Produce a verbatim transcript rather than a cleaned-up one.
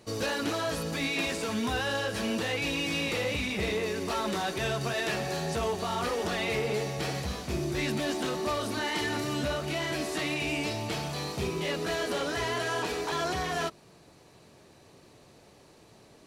There must be some working days by my girlfriend so far away. Please, Mister Postman, look and see if there's a letter, a letter.